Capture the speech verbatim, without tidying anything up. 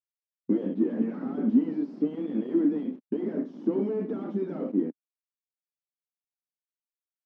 We had yeah, how Jesus sinned and everything. They got so many doctrines out here.